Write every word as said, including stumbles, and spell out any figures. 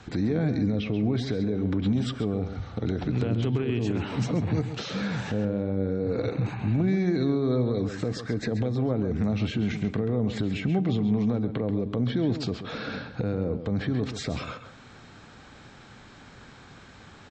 Это я и нашего гостя Олега Будницкого. Олег Петрович. Да, добрый вечер. Мы, так сказать, обозвали нашу сегодняшнюю программу следующим образом. Нужна ли правда о панфиловцев, панфиловцах?